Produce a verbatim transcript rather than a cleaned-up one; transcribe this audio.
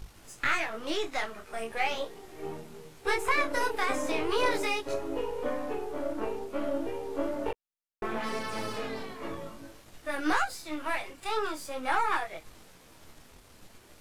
I don't need them to play great. Let's have the festive music. The most important thing is to know how to